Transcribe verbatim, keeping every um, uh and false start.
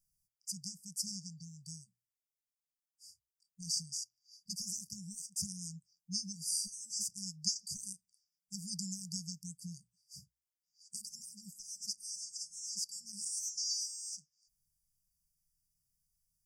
to get fatigued and don't do. Because at the right time, we will harvest a good crop if we do not give up our crop. I can imagine farmers all over the world screaming, hallelujah!